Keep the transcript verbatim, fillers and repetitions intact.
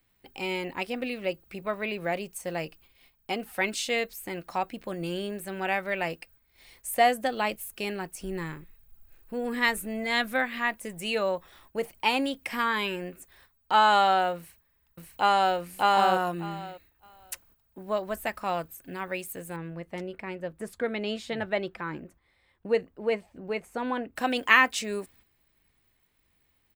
And I can't believe, like, people are really ready to, like, end friendships and call people names and whatever. Like, says the light-skinned Latina who has never had to deal with any kind of, of, um, uh, what what's that called? Not racism, with any kind of discrimination of any kind. With, with, with someone coming at you.